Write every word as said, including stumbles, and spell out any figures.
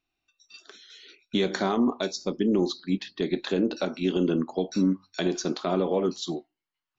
Ihr kam als Verbindungsglied der getrennt agierenden Gruppen eine zentrale Rolle zu.